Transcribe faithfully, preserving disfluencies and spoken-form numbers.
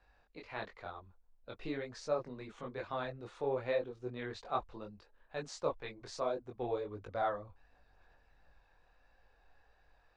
It had come, appearing suddenly from behind the forehead of the nearest upland, and stopping beside the boy with the barrow.